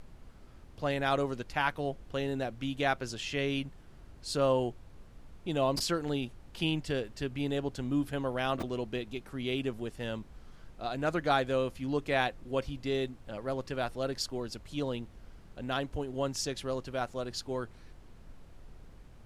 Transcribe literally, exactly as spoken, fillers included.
playing out over the tackle, playing in that B gap as a shade. So, you know, I'm certainly keen to, to being able to move him around a little bit, get creative with him. Uh, another guy, though, if you look at what he did, uh, relative athletic score is appealing, a nine point one six relative athletic score.